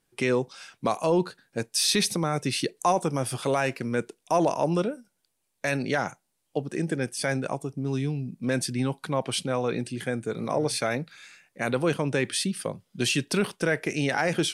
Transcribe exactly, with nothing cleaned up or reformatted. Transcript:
keel. Maar ook het systematisch je altijd maar vergelijken met alle anderen. En ja, op het internet zijn er altijd miljoen mensen die nog knapper, sneller, intelligenter en alles zijn. Ja, daar word je gewoon depressief van. Dus je terugtrekken in je eigen